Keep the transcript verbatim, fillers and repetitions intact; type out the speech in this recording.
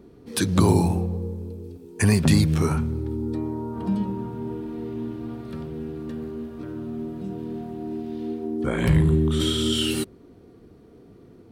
to go any deeper. Thanks.